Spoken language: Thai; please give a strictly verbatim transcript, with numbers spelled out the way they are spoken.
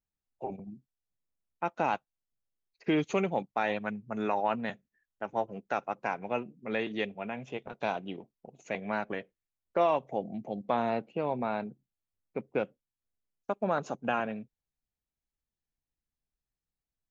ผมอากาศคือช่วงที่ผมไปมันมันร้อนเนี่ยแต่พอผมกลับอากาศมันก็มันเลยเย็นผมนั่งเช็คอากาศอยู่โอ้เซ็งมากเลยก็ผมผมมาเที่ยวประมาณเกือบเกือบสักประมาณสัปดาห์หนึ่ง